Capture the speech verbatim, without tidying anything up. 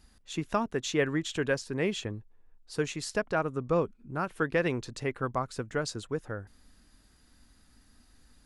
She thought that she had reached her destination, so she stepped out of the boat, not forgetting to take her box of dresses with her.